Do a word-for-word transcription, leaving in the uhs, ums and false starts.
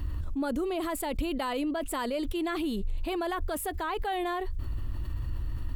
मधुमेहासाठी डाळिंब चालेल की नाही हे मला कसं काय कळणार?